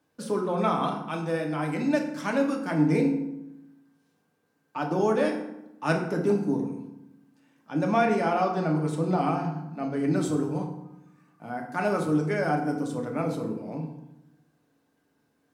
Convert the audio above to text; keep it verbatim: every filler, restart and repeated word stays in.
சொல்றோம்னா அந்த நான் என்ன கனவு கண்டேன் அதோட அர்த்தத்தையும் கூறணும். அந்த மாதிரி யாராவது நமக்கு சொன்னால் நம்ம என்ன சொல்லுவோம்? கனவை சொல்லுங்க, அர்த்தத்தை சொல்கிறேன்னு சொல்லுவோம்.